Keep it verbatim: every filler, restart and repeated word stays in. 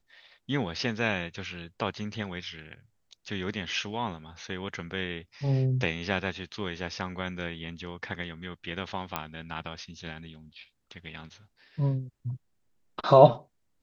因为我现在就是到今天为止就有点失望了嘛，所以我准备嗯，等一下再去做一下相关的研究，看看有没有别的方法能拿到新西兰的永居，这个样子。嗯，好。